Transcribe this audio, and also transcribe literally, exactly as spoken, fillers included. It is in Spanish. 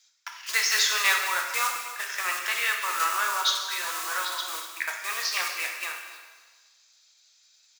Desde su inauguración, el cementerio de Pueblo Nuevo ha sufrido numerosas modificaciones y ampliaciones.